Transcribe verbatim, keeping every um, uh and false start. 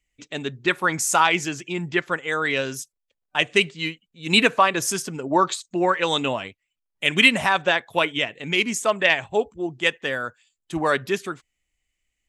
and the differing sizes in different areas, I think you you need to find a system that works for Illinois. And we didn't have that quite yet. And maybe someday I hope we'll get there to where a district